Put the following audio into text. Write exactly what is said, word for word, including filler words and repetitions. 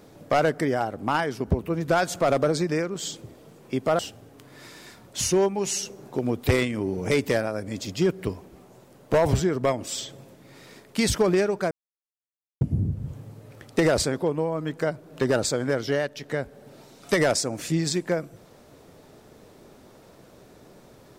para criar mais oportunidades para brasileiros e para... Somos, como tenho reiteradamente dito, povos irmãos, que escolheram o caminho de integração econômica, integração energética, integração física,